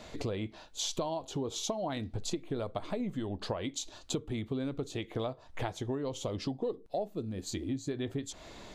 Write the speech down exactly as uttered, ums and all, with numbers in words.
start to assign particular behavioural traits to people in a particular category or social group. Often this is that if it's